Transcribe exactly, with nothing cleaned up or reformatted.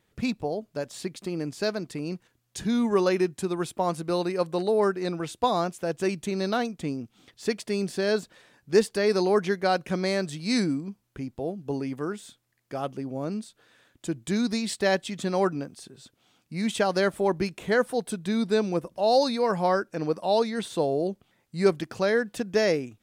people, that's sixteen and seventeen, two related to the responsibility of the Lord in response, that's eighteen and nineteen. sixteen says, this day the Lord your God commands you, people, believers, godly ones, to do these statutes and ordinances. You shall therefore be careful to do them with all your heart and with all your soul. You have declared today